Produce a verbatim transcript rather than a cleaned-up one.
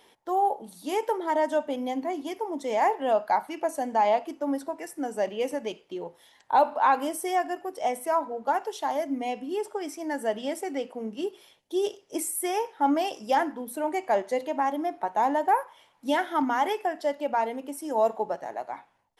तो ये तुम्हारा जो ओपिनियन था, ये तो मुझे यार अ, काफी पसंद आया कि तुम इसको किस नजरिए से देखती हो। अब आगे से अगर कुछ ऐसा होगा तो शायद मैं भी इसको इसी नजरिए से देखूंगी कि इससे हमें या दूसरों के कल्चर के बारे में पता लगा या हमारे कल्चर के बारे में किसी और को पता लगा।